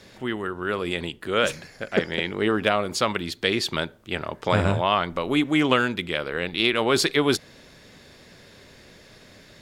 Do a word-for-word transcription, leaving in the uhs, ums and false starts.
we were really any good. I mean, we were down in somebody's basement, you know, playing uh-huh. along, but we, we learned together. And, you know, it was, it was